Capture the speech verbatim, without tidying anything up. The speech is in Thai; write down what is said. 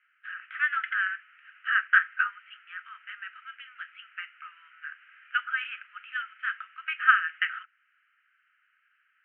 ค่ะถ้าเราจะผ่าตัดเอาสิ่งเนี้ยออกได้ไหมเพราะมันเป็นเหมือนสิ่งแปลกปลอมอะเราเคยเห็นคนที่เรารู้จักเขาก็ไปผ่าแต่เขา